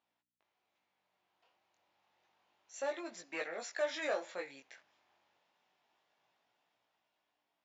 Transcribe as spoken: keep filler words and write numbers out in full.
салют сбер расскажи алфавит